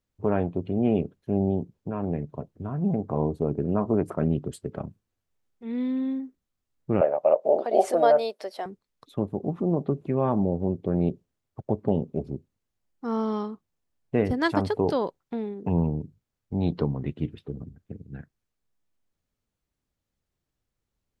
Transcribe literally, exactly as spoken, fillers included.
ぐらいの時に、普通に何年か、何年かは嘘だけど、何ヶ月かニートしてたうーん。ぐらいだから、おカリオスフマや、ニートじゃん。そうそう、オフの時はもう本当に、とことんオフああ。じゃあで、なんちゃかんちょっと、と、うん。うん、ニートもできる人なんだけどね。